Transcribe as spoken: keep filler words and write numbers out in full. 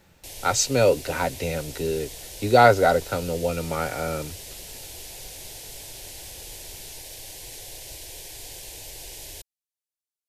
I smell goddamn good. You guys got to come to one of my um